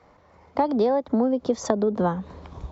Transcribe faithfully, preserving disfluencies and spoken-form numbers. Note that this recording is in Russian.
как делать мувики в саду два